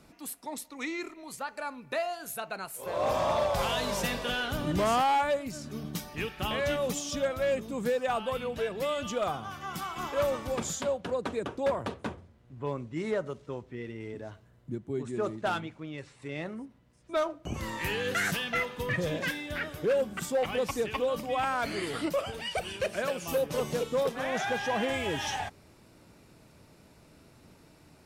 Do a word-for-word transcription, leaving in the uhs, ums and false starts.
Construirmos a grandeza da nação. Mas eu, se eleito vereador em Uberlândia, eu vou ser o protetor. Bom dia, doutor Pereira. Depois o de senhor eleito. Tá me conhecendo? Não. Esse é meu cotidiano. Eu sou protetor do agro. Eu sou protetor dos cachorrinhos.